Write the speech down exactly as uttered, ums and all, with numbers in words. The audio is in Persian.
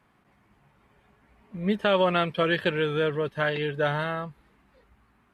می توانم تاریخ رزرو را تغییر دهم؟